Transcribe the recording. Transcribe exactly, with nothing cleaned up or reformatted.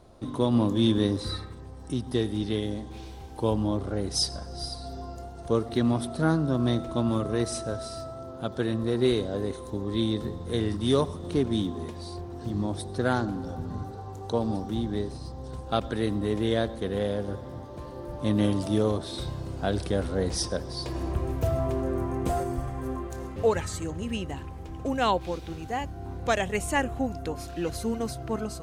cómo vives y te diré cómo rezas, porque mostrándome cómo rezas, aprenderé a descubrir el Dios que vives, y mostrándome cómo vives, aprenderé a creer en el Dios al que rezas. Oración y vida, una oportunidad para rezar juntos los unos por los otros.